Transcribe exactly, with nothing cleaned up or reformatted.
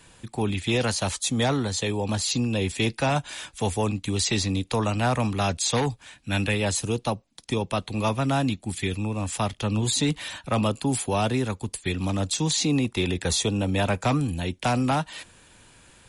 Oliviera Zavy miala izay eo amasinina iveka vaovaon'ny dioseziny Tolagnaro amin'ny lahady izao nandray azy ireo teo ampatongavana ny governoran'ny faritra Anosy Ramatoa Voary Rakotovelo Manantsoa sy ny delegasiona miaraka aminy nahitana